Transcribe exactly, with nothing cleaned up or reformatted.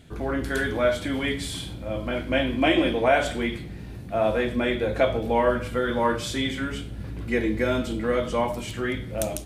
Reporting period, the last two weeks, uh, main, mainly the last week, uh, they've made a couple large, very large seizures, getting guns and drugs off the street. Uh,